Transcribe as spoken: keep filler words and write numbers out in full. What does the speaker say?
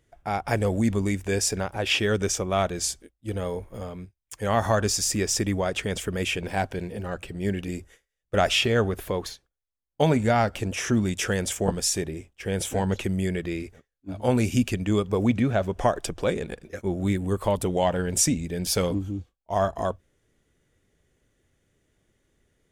I, I know we believe this, and I, I share this a lot, is, you know, um, you know, our heart is to see a citywide transformation happen in our community. But I share with folks, only God can truly transform a city, transform a community. Mm-hmm. Uh, only he can do it, but we do have a part to play in it. Yep. We, we're called to water and seed. And so mm-hmm. our, our